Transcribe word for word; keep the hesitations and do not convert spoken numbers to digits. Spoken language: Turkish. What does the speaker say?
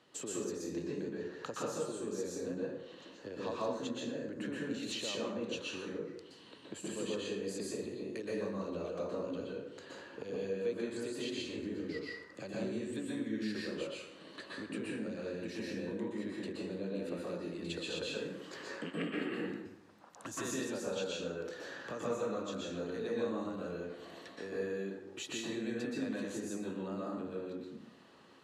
suresi dediği gibi Kasas suresinde e, halkın içine bütün ihtişamı geçiriyor. Üstü başı elbiseli, elemanları, adamları e, ve gösterişli yürüyor. Yani, yani yüzünü yürüyüşüyorlar. Bütün e, düşünceleri, bugünkü kelimelerle ifade edilmeye çalışayım. Sesli saçları, pazarlamacıları, elemanları, e, işte yönetim merkezinde bulunan e,